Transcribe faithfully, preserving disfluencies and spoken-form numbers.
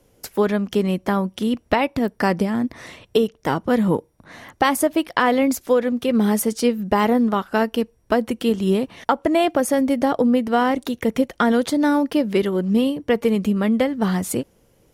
Forum के नेताओं की बैठक का ध्यान एकता पर हो। पैसिफिक आइलैंड्स फोरम के महासचिव बैरन वाका के पद के लिए अपने पसंदीदा उम्मीदवार की कथित आलोचनाओं के विरोध में प्रतिनिधिमंडल वहां से